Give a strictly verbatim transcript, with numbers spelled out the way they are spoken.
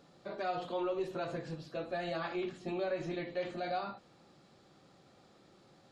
उसको हम लोग इस तरह से एक्सप्रेस करते हैं। यहाँ ईट सिंगुलर है इसीलिए टेक्स्ट लगा।